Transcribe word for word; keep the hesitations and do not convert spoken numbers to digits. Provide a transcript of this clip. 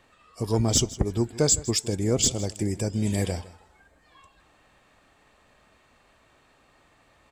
o com a subproductes posteriors a l'activitat minera.